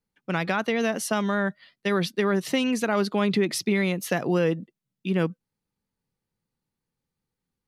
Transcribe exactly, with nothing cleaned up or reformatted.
When I got there that summer, there was there were things that I was going to experience that would, you know,